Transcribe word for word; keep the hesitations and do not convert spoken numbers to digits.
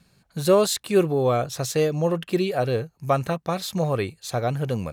ज'स क्यूर्भ'आ सासे मददगिरि आरो बान्था पार्स महरै सागान होदोंमोन।